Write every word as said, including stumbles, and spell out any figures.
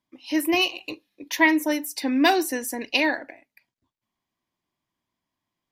His name translates to Moses in Arabic.